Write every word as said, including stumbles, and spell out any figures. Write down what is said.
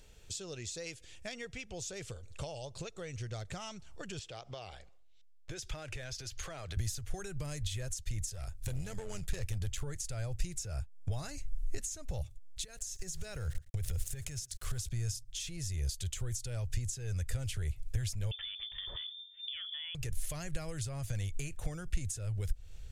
facility safe and your people safer. Call click ranger dot com or just stop by. This podcast is proud to be supported by Jets Pizza, the number one pick in Detroit-style pizza. Why? It's simple. Jets is better. With the thickest, crispiest, cheesiest Detroit-style pizza in the country, there's no... Get five dollars off any eight-corner pizza with